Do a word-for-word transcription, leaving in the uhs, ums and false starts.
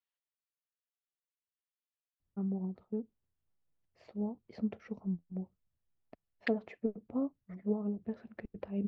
amour entre eux, soit ils sont toujours amoureux. C'est-à-dire tu peux pas voir la personne que tu as